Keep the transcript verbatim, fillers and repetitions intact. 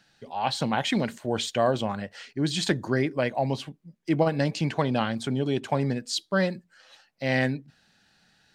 Awesome. I actually went four stars on it. It was just a great, like almost, it went nineteen twenty-nine. So nearly a twenty minute sprint. And